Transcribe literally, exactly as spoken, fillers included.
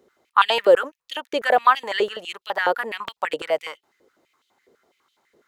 அனைவரும் திருப்திகரமான நிலையில் இருப்பதாக நம்பப்படுகிறது.